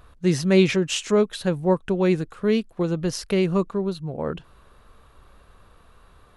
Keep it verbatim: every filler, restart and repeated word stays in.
These measured strokes have worked away the creek where the Biscay hooker was moored.